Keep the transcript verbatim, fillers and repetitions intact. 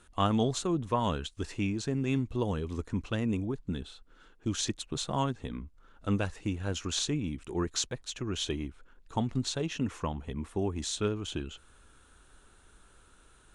I am also advised that he is in the employ of the complaining witness who sits beside him, and that he has received or expects to receive compensation from him for his services.